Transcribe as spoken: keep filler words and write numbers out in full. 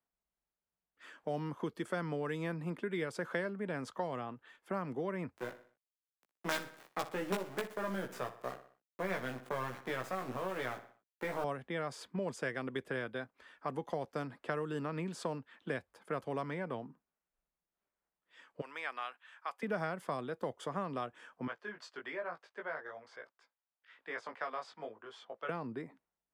Om sjuttiofemåringen inkluderar sig själv i den skaran framgår inte. Men att det är jobbigt för de utsatta och även för deras anhöriga, det har deras målsägande beträde, advokaten Carolina Nilsson, lätt för att hålla med om. Hon menar att i det här fallet också handlar om ett utstuderat tillvägagångssätt. Det som kallas modus operandi.